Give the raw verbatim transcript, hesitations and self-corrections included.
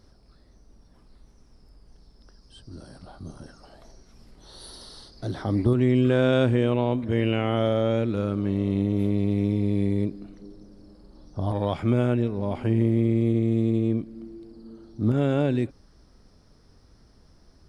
بسم الله الرحمن الرحيم. الحمد لله رب العالمين الرحمن الرحيم مالك